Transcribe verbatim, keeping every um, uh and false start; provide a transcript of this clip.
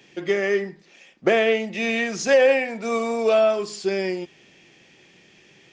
Bem dizendo ao Senhor.